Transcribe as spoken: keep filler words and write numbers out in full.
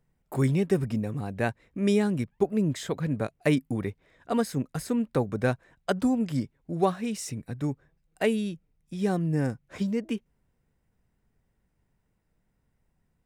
ꯀꯣꯏꯅꯗꯕꯒꯤ ꯅꯃꯥꯗ ꯃꯤꯌꯥꯝꯒꯤ ꯄꯨꯛꯅꯤꯡ ꯁꯣꯛꯍꯟꯕ ꯑꯩ ꯎꯔꯦ ꯑꯃꯁꯨꯡ ꯑꯁꯨꯝ ꯇꯧꯕꯗ ꯑꯗꯣꯝꯒꯤ ꯋꯥꯍꯩꯁꯤꯡ ꯑꯗꯨ ꯑꯩ ꯌꯥꯝꯅ ꯍꯩꯅꯗꯦ꯫